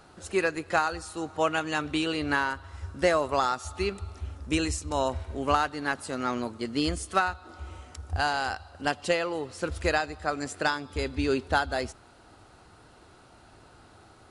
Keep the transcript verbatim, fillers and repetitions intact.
Srpski radikali su, ponavljam, bili na deo vlasti. Bili smo u Vladi nacionalnog jedinstva. Na čelu Srpske radikalne stranke je bio i tada